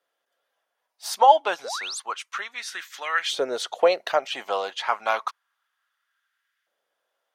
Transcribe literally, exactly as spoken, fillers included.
Small businesses which previously flourished in this quaint country village have now